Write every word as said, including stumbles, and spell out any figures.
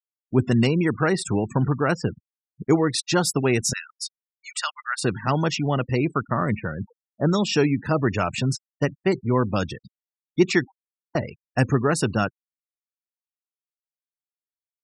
with the Name Your Price tool from Progressive. It works just the way it sounds. You tell Progressive how much you want to pay for car insurance, and they'll show you coverage options that fit your budget. Get your pay at progressive dot com.